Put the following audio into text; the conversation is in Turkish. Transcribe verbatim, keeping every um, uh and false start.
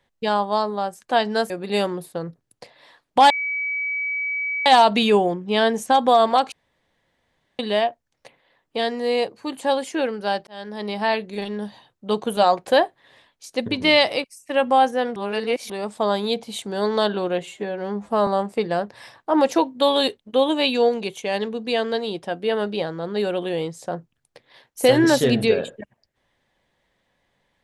Ya vallahi staj nasıl biliyor musun? Bayağı bir yoğun. Yani sabahım akşam bile yani full çalışıyorum zaten. Hani her gün dokuz altı. İşte Hı bir de hı. ekstra bazen oluyor falan yetişmiyor. Onlarla uğraşıyorum falan filan. Ama çok dolu dolu ve yoğun geçiyor. Yani bu bir yandan iyi tabii ama bir yandan da yoruluyor insan. Sen Senin iş nasıl gidiyor yerinde işte?